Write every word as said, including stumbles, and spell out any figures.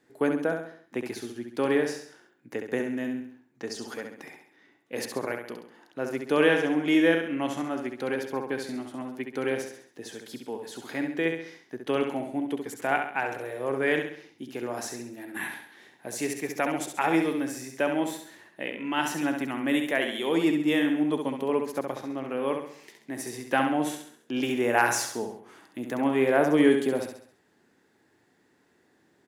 cuenta de que sus victorias dependen de su gente. Es correcto. Las victorias de un líder no son las victorias propias, sino son las victorias de su equipo, de su gente, de todo el conjunto que está alrededor de él y que lo hacen ganar. Así es que estamos ávidos, necesitamos eh, más en Latinoamérica y hoy en día en el mundo con todo lo que está pasando alrededor, necesitamos liderazgo. Necesitamos liderazgo y hoy quiero hacer